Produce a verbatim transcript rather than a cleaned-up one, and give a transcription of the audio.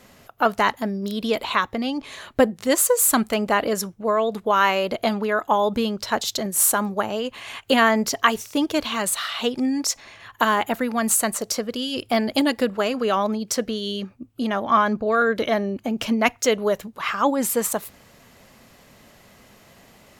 of that immediate happening. But this is something that is worldwide, and we are all being touched in some way. And I think it has heightened uh, everyone's sensitivity, and in a good way. We all need to be, you know, on board and, and connected with how is this affecting